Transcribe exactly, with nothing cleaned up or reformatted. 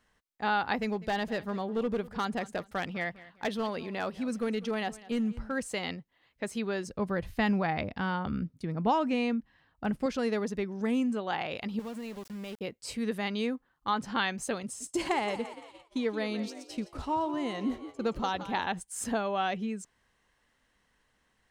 uh, I think will benefit from a little bit of context up front here. I just want to let you know he was going to join us in person because he was over at Fenway um, doing a ball game. Unfortunately, there was a big rain delay and he wasn't able to make it to the venue on time. So instead, he arranged to call in to the podcast. So uh, he's